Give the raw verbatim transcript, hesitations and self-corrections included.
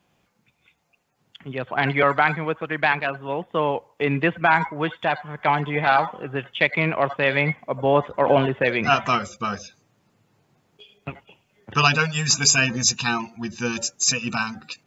Yes, and you're banking with Citibank as well. So in this bank, which type of account do you have? Is it checking or saving, or both, or only savings? Uh, both, both. But I don't use the savings account with the Citibank